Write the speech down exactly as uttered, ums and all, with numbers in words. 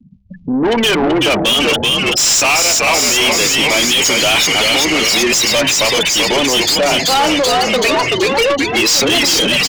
número um da banda, Sara Almeida, que vai me ajudar a conduzir esse bate-papo aqui. Boa noite, Sara. Boa noite. Isso, isso, né?